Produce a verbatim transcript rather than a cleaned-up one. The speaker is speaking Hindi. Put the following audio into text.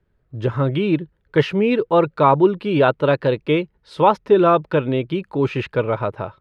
जहाँगीर कश्मीर और काबुल की यात्रा करके स्वास्थ्य लाभ करने की कोशिश कर रहा था।